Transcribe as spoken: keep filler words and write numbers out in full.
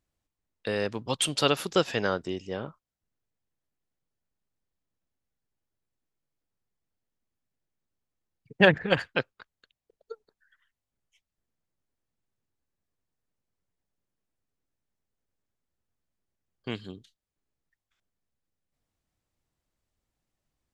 Ee, bu Batum tarafı da fena değil ya. Hı hı.